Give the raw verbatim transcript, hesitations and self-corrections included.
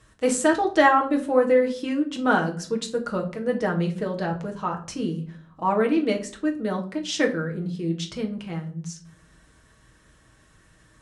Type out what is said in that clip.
They settled down before their huge mugs, which the cook and the dummy filled up with hot tea, already mixed with milk and sugar in huge tin cans.